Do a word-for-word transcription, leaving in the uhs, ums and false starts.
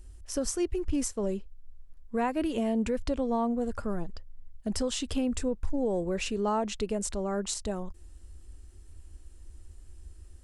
So sleeping peacefully, Raggedy Ann drifted along with the current until she came to a pool where she lodged against a large stone.